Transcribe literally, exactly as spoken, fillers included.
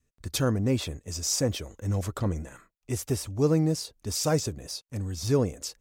Determination is essential in overcoming them. It's this willingness, decisiveness, and resilience